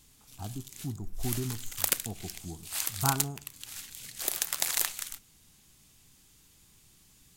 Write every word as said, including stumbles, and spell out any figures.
adhi kudho kode mofuo oko kuome. Bang'e